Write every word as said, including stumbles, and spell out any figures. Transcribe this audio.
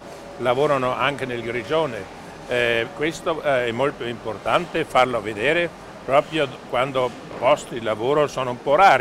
Lavorano anche nel Grigione, eh, questo è molto importante farlo vedere proprio quando posti di lavoro sono un po' rari.